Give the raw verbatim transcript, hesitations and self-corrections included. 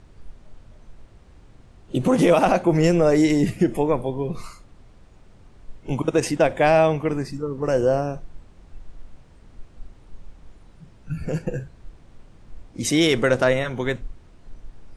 Y porque vas comiendo ahí poco a poco. Un cortecito acá, un cortecito por allá. Y sí, pero está bien, porque